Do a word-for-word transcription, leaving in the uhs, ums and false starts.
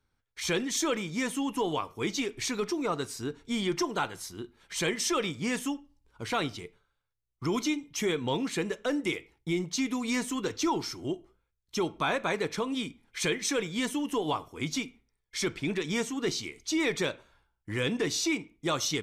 神设立耶稣做挽回祭是个重要的词，意义重大的词。神设立耶稣，上一节，如今却蒙神的恩典，因基督耶稣的救赎，就白白的称义。神设立耶稣做挽回祭，是凭着耶稣的血，借着人的信，要显